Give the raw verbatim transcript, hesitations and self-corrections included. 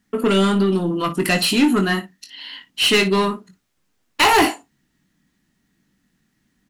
procurando no, no aplicativo, né? Chegou... É!